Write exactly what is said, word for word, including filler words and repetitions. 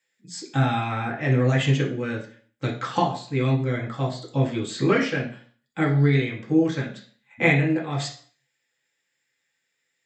uh, and the relationship with the cost, the ongoing cost of your solution, are really important. And I've